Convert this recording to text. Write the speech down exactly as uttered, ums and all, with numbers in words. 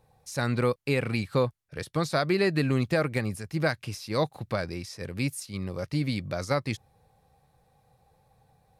Sandro Enrico, responsabile dell'unità organizzativa che si occupa dei servizi innovativi basati